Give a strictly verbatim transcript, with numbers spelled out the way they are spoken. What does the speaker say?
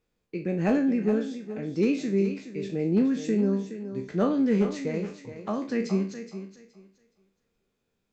Ik ben Helen Liebers en deze week is mijn nieuwe single De Knallende Hitschijf op Altijd Hit.